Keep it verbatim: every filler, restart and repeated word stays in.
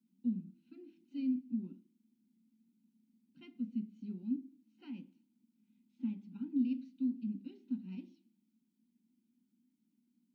um fünfzehn Uhr. Präposition seit. Seit wann lebst du in Österreich?